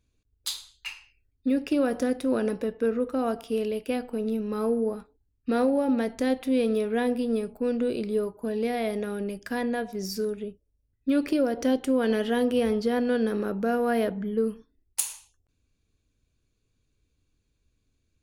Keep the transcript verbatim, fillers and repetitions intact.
Nyuki watatu wanapeperuka wakielekea kwenye maua. Maua matatu yenye rangi nyekundu iliyokolea yanaonekana vizuri. Nyuki watatu wana rangi ya njano na mabawa ya bluu.